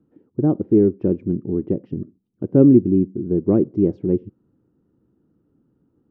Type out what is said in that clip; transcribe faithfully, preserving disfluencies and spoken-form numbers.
without the fear of judgment or rejection. I firmly believe that the right D S relationship